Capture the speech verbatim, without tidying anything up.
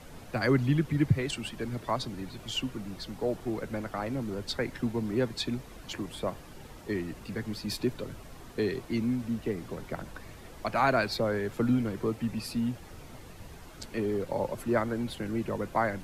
Der er jo et lille bitte passus i den her pressemeddelelse fra Super League, som går på, at man regner med, at tre klubber mere vil tilslutte sig øh, de, hvad kan man sige, stifterne, øh, inden ligaen går i gang. Og der er der altså øh, forlydender i både B B C øh, og, og flere andre internationale medier om, at Bayern